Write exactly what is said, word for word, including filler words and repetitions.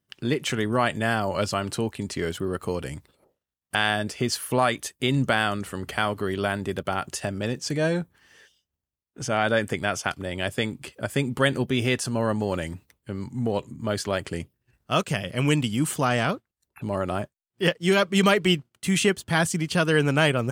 literally right now as I'm talking to you as we're recording. And his flight inbound from Calgary landed about ten minutes ago. So I don't think that's happening. I think I think Brent will be here tomorrow morning, more most likely. Okay. And when do you fly out? Tomorrow night. Yeah, you have, you might be two ships passing each other in the night on